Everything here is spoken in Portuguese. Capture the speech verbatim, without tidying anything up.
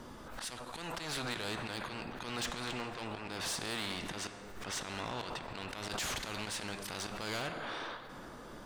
Só que quando tens o direito, não é? Quando, quando as coisas não estão como deve ser e estás a passar mal, ou tipo, não estás a desfrutar de uma cena que estás a pagar,